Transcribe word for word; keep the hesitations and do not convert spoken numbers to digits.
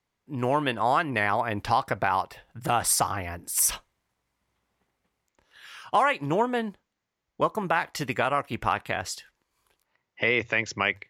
Norman on now and talk about the science. All right, Norman, welcome back to the Godarchy podcast. Hey, thanks, Mike.